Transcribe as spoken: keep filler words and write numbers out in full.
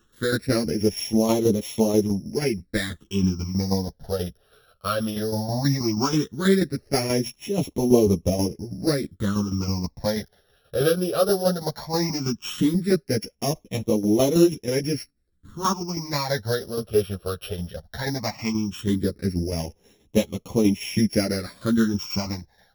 Fairchild is a slider that slides right back into the middle of the plate. I mean, really, right, right at the thighs, just below the belt, right down the middle of the plate. And then the other one to McLean is a changeup that's up at the letters, and I just, probably not a great location for a changeup. Kind of a hanging changeup as well that McLean shoots out at one hundred seven